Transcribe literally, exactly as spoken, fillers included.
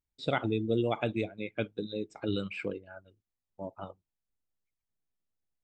اشرح لي، يقول الواحد يعني يحب انه يتعلم شوي عن الموضوع هذا.